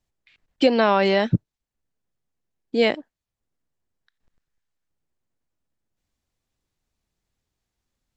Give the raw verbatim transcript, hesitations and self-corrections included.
Genau, ja. Ja.